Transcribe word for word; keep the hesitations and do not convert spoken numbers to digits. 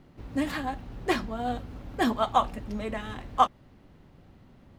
นะคะแต่ว่าแต่ว่าออกจากนี้ไม่ได้ออก